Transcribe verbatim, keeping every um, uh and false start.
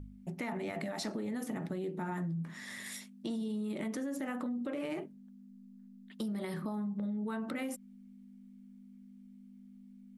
este, a medida que vaya pudiendo se la puedo ir pagando. Y entonces se la compré y me la dejó un buen precio.